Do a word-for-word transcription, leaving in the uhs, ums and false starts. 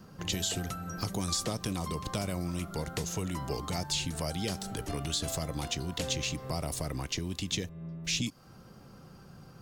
Succesul a constat în adoptarea unui portofoliu bogat și variat de produse farmaceutice și parafarmaceutice și